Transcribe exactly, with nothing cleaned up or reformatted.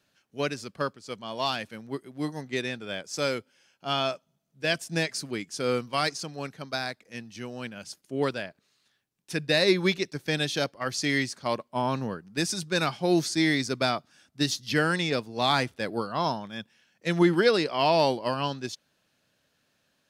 what is the purpose of my life? And we're, we're going to get into that. So uh, that's next week. So invite someone, come back and join us for that. Today, we get to finish up our series called Onward. This has been a whole series about this journey of life that we're on. And, and we really all are on this